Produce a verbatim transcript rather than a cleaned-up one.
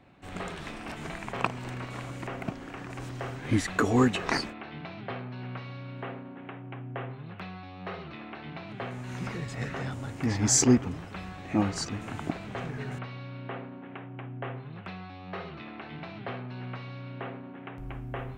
He's gorgeous. He got his head down like this. Yeah, he's sleeping. Oh, he's sleeping.